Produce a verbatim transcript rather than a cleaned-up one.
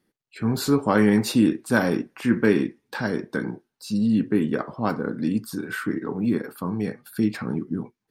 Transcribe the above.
琼斯还原器在制备钛等极易被氧化的离子水溶液方面非常有用。